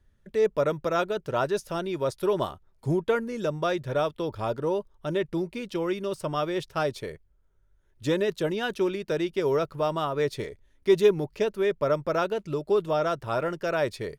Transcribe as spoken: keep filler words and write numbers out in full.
તે પરંપરાગત રાજસ્થાની વસ્ત્રોમાં ઘૂંટણની લંબાઈ ધરાવતો ઘાઘરો અને ટૂંકી ચોળીનો સમાવેશ થાય છે, જેને ચણિયા ચોલી તરીકે ઓળખવામાં આવે છે, કે જે મુખ્યત્વે પરંપરાગત લોકો દ્વારા ધારણ કરાય છે.